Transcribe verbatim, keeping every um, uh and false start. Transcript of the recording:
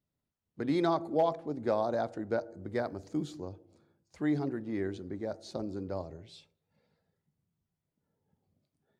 But Enoch walked with God after he begat Methuselah three hundred years and begat sons and daughters.